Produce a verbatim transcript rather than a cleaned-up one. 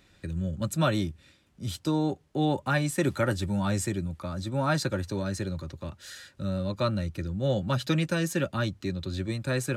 けども、まあ、つまり人を愛せるから自分を愛せるのか、自分を愛したから人を愛せるのかとか、うん、分かんないけども、まあ、人に対する愛っていうのと自分に対する